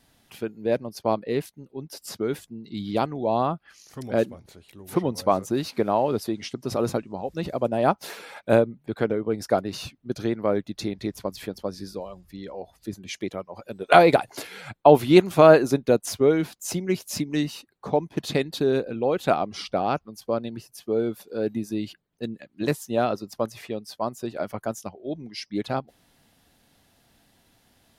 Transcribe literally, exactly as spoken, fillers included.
finden werden, und zwar am elften und zwölften Januar fünfundzwanzig, äh, fünfundzwanzig, genau, deswegen stimmt das alles halt überhaupt nicht, aber naja, ähm, wir können da übrigens gar nicht mitreden, weil die T N T zwanzig vierundzwanzig-Saison irgendwie auch wesentlich später noch endet, aber egal. Auf jeden Fall sind da zwölf ziemlich, ziemlich kompetente Leute am Start, und zwar nämlich die zwölf, äh, die sich im letzten Jahr, also zwanzig vierundzwanzig, einfach ganz nach oben gespielt haben.